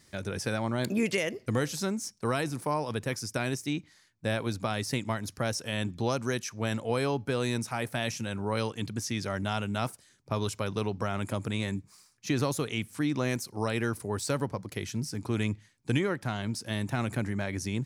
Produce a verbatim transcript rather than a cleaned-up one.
Uh, did I say that one right? You did. The Murchisons, The Rise and Fall of a Texas Dynasty. That was by Saint Martin's Press. And Blood Rich, When Oil, Billions, High Fashion, and Royal Intimacies Are Not Enough, published by Little Brown and Company. And she is also a freelance writer for several publications, including The New York Times and Town and Country magazine.